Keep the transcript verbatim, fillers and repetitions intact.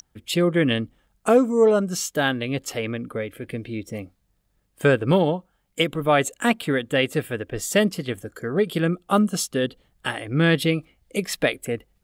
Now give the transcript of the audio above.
of children and overall understanding attainment grade for computing. Furthermore, it provides accurate data for the percentage of the curriculum understood at emerging, expected,